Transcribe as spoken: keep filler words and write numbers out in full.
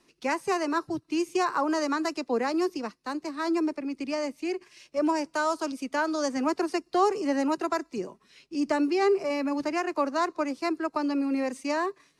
que hace además justicia a una demanda que por años y bastantes años, me permitiría decir, hemos estado solicitando desde nuestro sector y desde nuestro partido. Y también eh, me gustaría recordar, por ejemplo, cuando en mi universidad